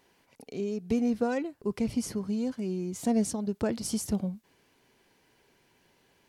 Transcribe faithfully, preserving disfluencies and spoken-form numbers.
et bénévole au Café Sourire et Saint-Vincent-de-Paul de Sisteron.